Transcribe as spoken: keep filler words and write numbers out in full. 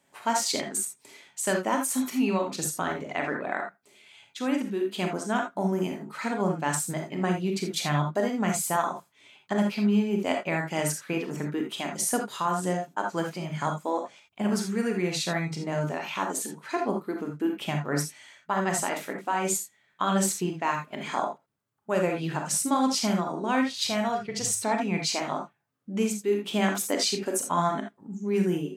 questions. So that's something you won't just find everywhere. Joining the bootcamp was not only an incredible investment in my YouTube channel, but in myself. And the community that Erica has created with her bootcamp is so positive, uplifting, and helpful. And it was really reassuring to know that I have this incredible group of bootcampers by my side for advice, honest feedback, and help. Whether you have a small channel, a large channel, you're just starting your channel, these boot camps that she puts on really